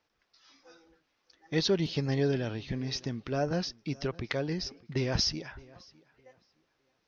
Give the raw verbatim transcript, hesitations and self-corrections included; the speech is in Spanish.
Es originario de las regiones templadas y tropicales de Asia.